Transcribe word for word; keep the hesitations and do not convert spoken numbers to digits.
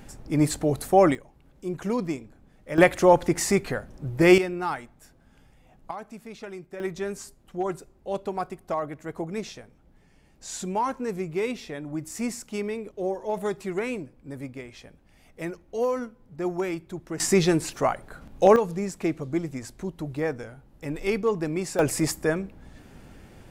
in its portfolio, including electro-optic seeker, day and night, artificial intelligence towards automatic target recognition, smart navigation with sea skimming or over-terrain navigation, and all the way to precision strike. All of these capabilities put together enable the missile system